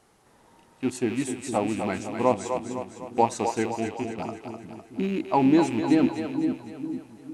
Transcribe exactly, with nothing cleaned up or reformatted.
que o serviço de saúde mais próximo possa ser consultado. E, ao mesmo tempo,